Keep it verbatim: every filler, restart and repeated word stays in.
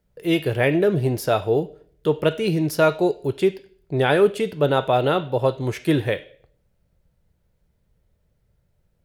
एक रैंडम हिंसा हो, तो प्रतिहिंसा को उचित, न्यायोचित बना पाना बहुत मुश्किल है।